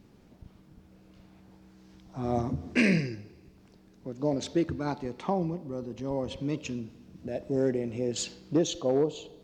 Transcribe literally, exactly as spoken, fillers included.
Uh, we're going to speak about the atonement. Brother Joyce mentioned that word in his discourse.